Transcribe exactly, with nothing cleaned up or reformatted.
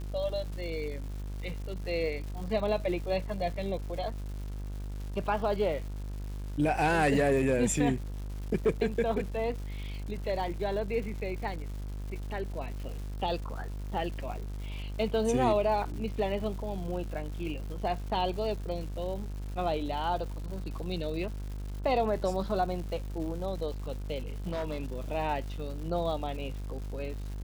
todos los de estos de, ¿cómo se llama la película esta donde hacen locuras? ¿Qué pasó ayer? La, ah, ya, ya, ya, sí. Entonces, literal, yo a los dieciséis años, sí, tal cual soy, tal cual, tal cual. Entonces sí. Ahora mis planes son como muy tranquilos, o sea, salgo de pronto a bailar o cosas así con mi novio, pero me tomo solamente uno o dos cócteles, no me emborracho, no amanezco pues